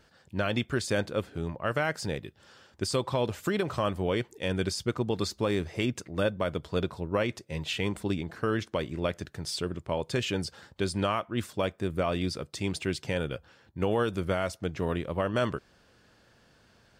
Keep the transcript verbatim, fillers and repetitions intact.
ninety percent of whom are vaccinated. The so-called Freedom Convoy and the despicable display of hate led by the political right and shamefully encouraged by elected conservative politicians does not reflect the values of Teamsters Canada, nor the vast majority of our members.